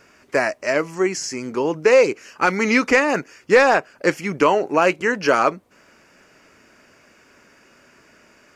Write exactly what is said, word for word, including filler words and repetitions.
that every single day. I mean, you can. Yeah, if you don't like your job,